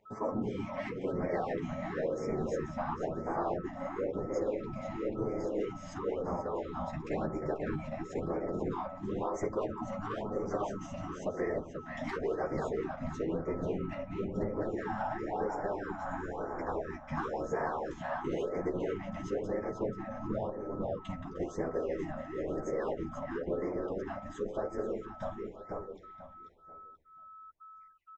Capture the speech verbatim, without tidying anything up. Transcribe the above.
For me, every reality senza fare cerchiamo di capire se qualcuno se qualcuno non bisogna sapere chi aveva la vita c'è l'intelligente guardare questa causa e deve essere uno che potesse avere iniziali come le sul faccio